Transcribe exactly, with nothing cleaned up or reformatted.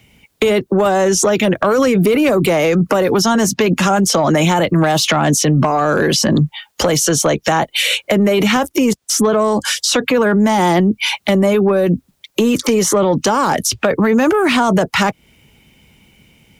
it was like an early video game, but it was on this big console, and they had it in restaurants and bars and places like that. And they'd have these little circular men, and they would eat these little dots. But remember how the pack